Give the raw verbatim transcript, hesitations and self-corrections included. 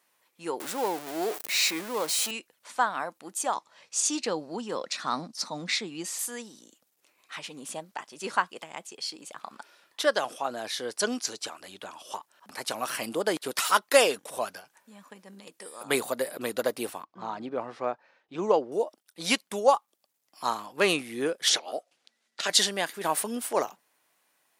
有若无，实若虚，犯而不教，昔者无有常，从事于斯矣。还是你先把这句话给大家解释一下好吗？这段话呢是曾子讲的一段话，他讲了很多的就他概括的颜回的美德美活的美德的地方啊。你比方说有若无，以多啊问于少，他知识面非常丰富了。